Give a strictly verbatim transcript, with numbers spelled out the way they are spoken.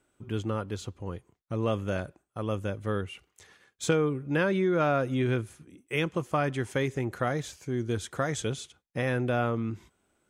does not disappoint. I love that. I love that verse. So now you uh, you have amplified your faith in Christ through this crisis, and um,